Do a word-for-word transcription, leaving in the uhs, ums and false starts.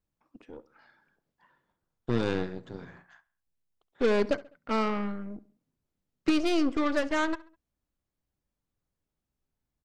就对对，对，但嗯，毕竟就是在加拿大。